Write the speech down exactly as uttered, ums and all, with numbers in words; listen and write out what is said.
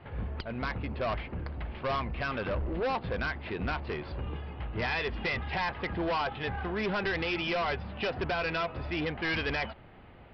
And McIntosh from Canada. What an action that is. Yeah, it is fantastic to watch, and at three hundred eighty yards, it's just about enough to see him through to the next